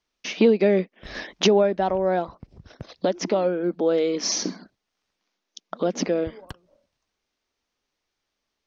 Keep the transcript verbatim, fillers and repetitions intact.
Here we go. Duo Battle Royale. Let's go, boys. Let's go.